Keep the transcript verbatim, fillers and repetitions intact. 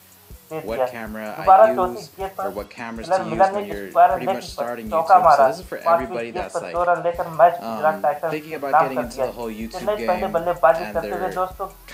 what camera I use or what cameras to use when you're pretty much starting YouTube. So this is for everybody that's like um, thinking about getting into the whole YouTube game and they're